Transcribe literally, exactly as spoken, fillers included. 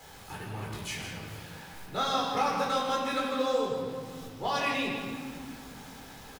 అనుమానించాను. నా ప్రార్థనా మందిరములో వారిని